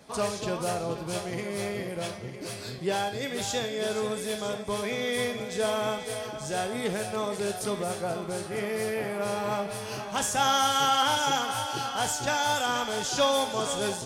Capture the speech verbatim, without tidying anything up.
تا که برات بمیرم. یعنی میشه یه روزی من با این جمع ذریح ناز تو بغل بگیرم. حسن از کرم شما